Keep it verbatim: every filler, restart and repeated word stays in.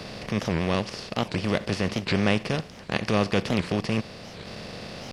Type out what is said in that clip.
from Commonwealth after he represented Jamaica at Glasgow twenty fourteen.